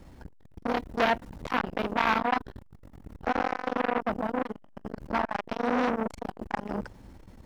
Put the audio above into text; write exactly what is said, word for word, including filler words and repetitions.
แวบๆถามไปบ้างว่าเออแบบว่าเหมือนเราได้ยินเสียงตอนกลาง